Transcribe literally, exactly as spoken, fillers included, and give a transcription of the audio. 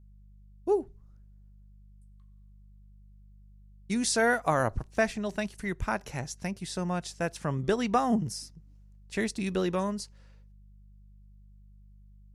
Woo! You, sir, are a professional. Thank you for your podcast. Thank you so much. That's from Billy Bones. Cheers to you, Billy Bones.